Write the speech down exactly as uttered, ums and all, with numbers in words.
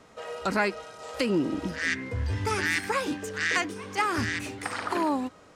right thing. That's right, a duck. Oh.